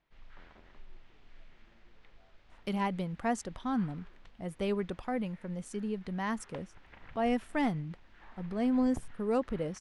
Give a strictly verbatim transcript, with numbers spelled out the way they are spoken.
It had been pressed upon them, as they were departing from the city of Damascus, by a friend, a blameless chiropodist